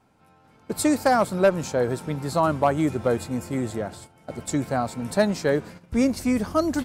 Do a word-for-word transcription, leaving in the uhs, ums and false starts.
The two thousand eleven show has been designed by you, the boating enthusiasts. At the two thousand ten show, we interviewed hundreds